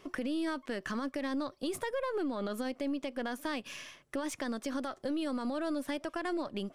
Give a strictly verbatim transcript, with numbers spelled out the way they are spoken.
クリーンアップ鎌倉のインスタグラムも覗いてみてください。詳しくは後ほど海を守ろうのサイトからもリンク